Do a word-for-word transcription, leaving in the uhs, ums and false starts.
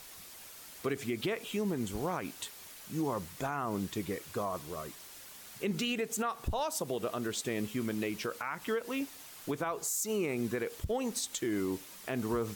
But if you get humans right, you are bound to get God right. Indeed, it's not possible to understand human nature accurately without seeing that it points to and reveals